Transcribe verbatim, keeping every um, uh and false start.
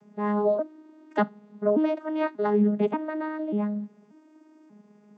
เรากับรูมเมทคนเนี้ยเราอยู่ด้วยกันมานานหรือยัง